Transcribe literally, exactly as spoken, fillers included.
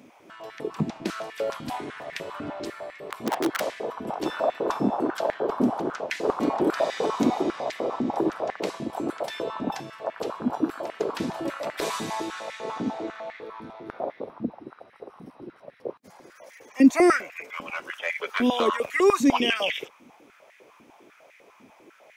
And turn. Oh, you're cruising now.